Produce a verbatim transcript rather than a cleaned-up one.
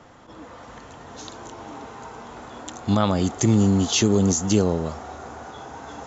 мама и ты мне ничего не сделала